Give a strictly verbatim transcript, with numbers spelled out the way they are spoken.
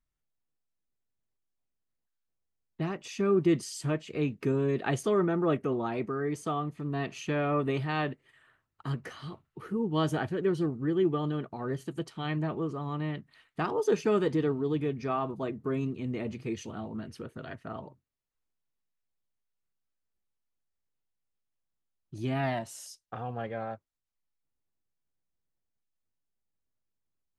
That show did such a good. I still remember like the library song from that show. They had a co- who was it? I feel like there was a really well-known artist at the time that was on it. That was a show that did a really good job of like bringing in the educational elements with it, I felt. Yes. Oh my God.